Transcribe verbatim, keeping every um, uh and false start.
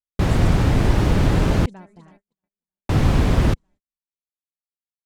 about that.